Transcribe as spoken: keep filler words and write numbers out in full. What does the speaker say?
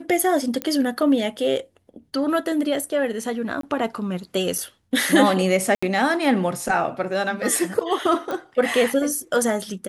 pesado, siento que es una comida que tú no tendrías que haber desayunado para comerte eso. No, ni desayunado ni almorzado, perdóname, eso es como... Porque eso es, o sea, es